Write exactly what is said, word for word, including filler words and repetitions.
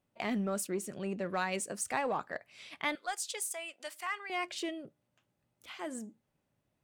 and most recently, The Rise of Skywalker. And let's just say the fan reaction has